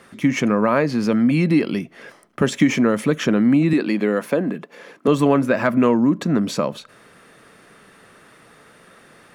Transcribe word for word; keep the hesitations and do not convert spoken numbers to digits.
Persecution arises immediately. Persecution or affliction, immediately they're offended. Those are the ones that have no root in themselves.